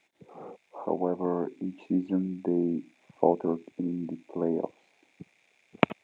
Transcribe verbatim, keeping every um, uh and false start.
However, each season they faltered in the playoffs.